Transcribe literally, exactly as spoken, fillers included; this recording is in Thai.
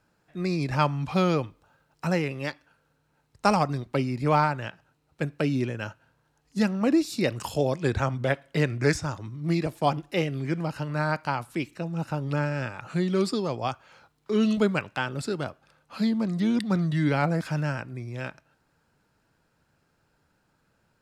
นี่ทำเพิ่มอะไรอย่างเงี้ยตลอดหนึ่งปีที่ว่าเนี่ยเป็นปีเลยนะยังไม่ได้เขียนโค้ดหรือทำแบ็กเอนด์ด้วยซ้ำมีแต่ฟอนต์เอนด์ขึ้นมาข้างหน้ากราฟิกก็มาข้างหน้าเฮ้ยรู้สึกแบบว่าอึ้งไปเหมือนกันรู้สึกแบบเฮ้ยมันยืดมันเยื้ออะไรขนาดนี้